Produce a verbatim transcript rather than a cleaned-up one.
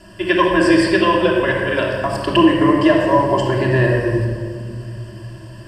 Και το έχουμε ζήσει και το βλέπουμε καθημερινά. Αυτό το μικρό και αθώο, όπως το έχετε